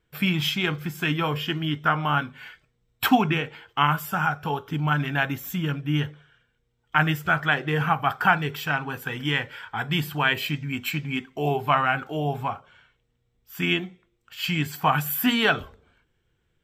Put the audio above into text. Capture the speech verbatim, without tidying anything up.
feel shame for say, yo, she meet a man today and sort out the man in the same day. And it's not like they have a connection where say, yeah, and this why she do it, she do it over and over. See, she's for sale.